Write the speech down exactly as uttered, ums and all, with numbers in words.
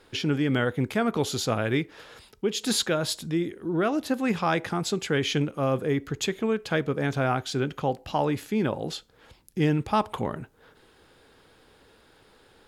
of the American Chemical Society, which discussed the relatively high concentration of a particular type of antioxidant called polyphenols in popcorn.